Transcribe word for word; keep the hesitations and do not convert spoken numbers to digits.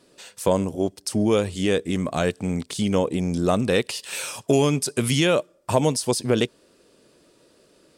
von Ruptur hier im alten Kino in Landeck. Und wir haben uns was überlegt.